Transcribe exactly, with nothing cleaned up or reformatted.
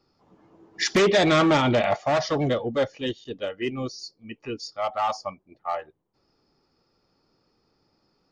Später nahm er an der Erforschung der Oberfläche der Venus mittels Radarsonden teil.